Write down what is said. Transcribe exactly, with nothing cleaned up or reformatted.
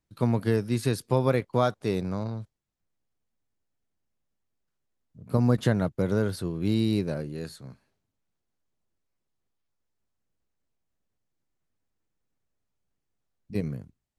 Como que dices, pobre cuate, ¿no? Cómo echan a perder su vida y eso. Dime.